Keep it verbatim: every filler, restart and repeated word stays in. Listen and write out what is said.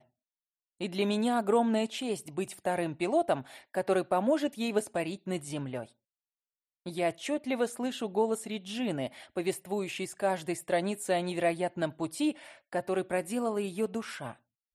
И для меня огромная честь быть вторым пилотом, который поможет ей воспарить над землей. Я отчетливо слышу голос Реджины, повествующей с каждой страницы о невероятном пути, который проделала ее душа.